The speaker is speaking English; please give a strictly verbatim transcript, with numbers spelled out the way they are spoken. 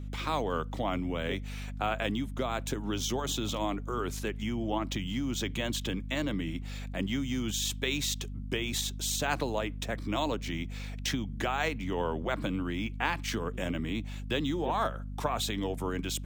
power, Quan Wei, uh, and you've got resources on Earth that you want to use against an enemy, and you use space-based satellite technology to guide your weaponry at your enemy, then you are crossing over into space.